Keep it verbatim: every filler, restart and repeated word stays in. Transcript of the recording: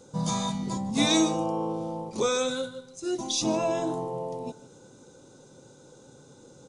You were the champ.